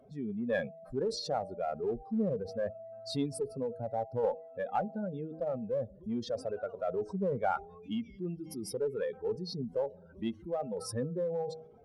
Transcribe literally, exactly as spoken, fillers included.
じゅうにねん、フレッシャーズがろくめいですね。新卒の方と I ターン U ターンで入社された方ろくめいがいっぷんずつそれぞれご自身とビッグワンの宣伝を